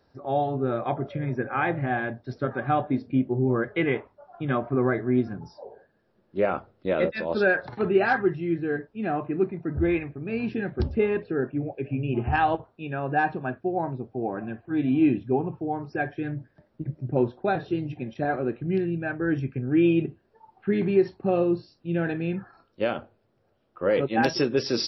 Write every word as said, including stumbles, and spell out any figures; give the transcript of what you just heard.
all the opportunities that I've had to start to help these people who are in it, you know, for the right reasons. Yeah, yeah, that's and, and awesome. For the, for the average user, you know, if you're looking for great information or for tips or if you if you need help, you know, that's what my forums are for, and they're free to use. Go in the forum section. You can post questions. You can chat with the community members. You can read previous posts. You know what I mean? Yeah, great. So and this is this is